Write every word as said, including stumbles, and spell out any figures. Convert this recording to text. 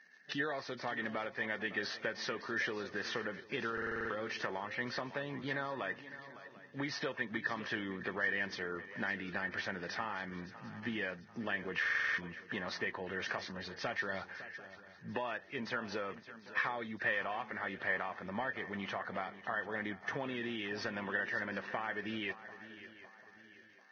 You're also talking about a thing I think is that's so crucial is this sort of iterative approach to launching something, you know, like we still think we come to the right answer ninety-nine percent of the time via language, you know, stakeholders, customers, et cetera. But in terms of how you pay it off and how you pay it off in the market, when you talk about, all right, we're going to do twenty of these and then we're going to turn them into five of these,